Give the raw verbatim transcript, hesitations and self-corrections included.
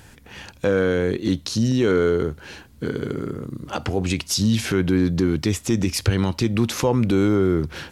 euh, et qui euh, euh, a pour objectif de, de tester, d'expérimenter d'autres formes de,